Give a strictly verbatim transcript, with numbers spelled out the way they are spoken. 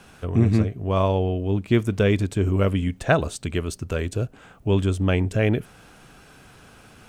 And we're mm-hmm. saying, well, we'll give the data to whoever you tell us to give us the data. We'll just maintain it.